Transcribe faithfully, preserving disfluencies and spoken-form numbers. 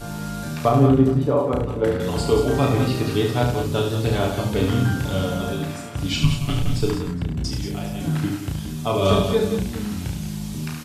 War mir nicht sicher, ob man vielleicht aus Europa wenig gedreht hat und dann hinterher kam Berlin äh, die Schriftspitze sind C G I eingefügt. Aber